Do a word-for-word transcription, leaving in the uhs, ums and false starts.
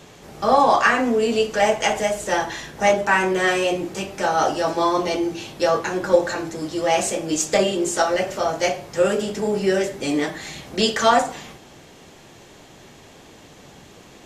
Oh, I'm really glad that that's uh, Grandpa and I and take uh, your mom and your uncle come to U S and we stay in Salt Lake for that thirty-two years, you know, because